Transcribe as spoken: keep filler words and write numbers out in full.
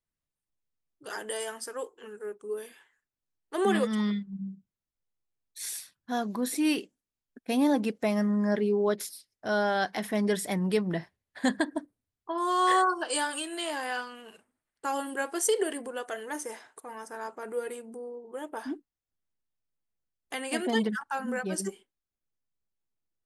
Gak ada yang seru menurut gue. Lo mau rewatch? Hmm. Ah, gue sih kayaknya lagi pengen nge-rewatch uh, Avengers Endgame dah. Oh, yang ini ya, yang tahun berapa sih? dua ribu delapan belas ya? Kalau nggak salah apa? dua ribu berapa? Hmm? Endgame tuh Avengers yang tahun berapa Endgame. sih?